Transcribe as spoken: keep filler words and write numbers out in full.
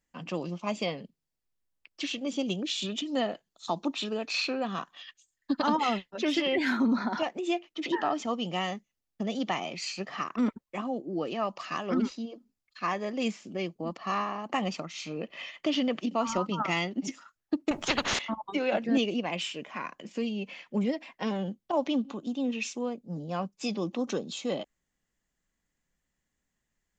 然后之后我就发现，就是那些零食真的好不值得吃啊。哦，就是这是样吗？对那些就是一包小饼干，可能一百十卡，嗯然后我要爬楼嗯，梯，爬的累死累活，爬半个小时，但是那一包小饼干就就哦，就要真那个一百十卡，所以我觉得，嗯，倒并不一定是说你要记录多准确，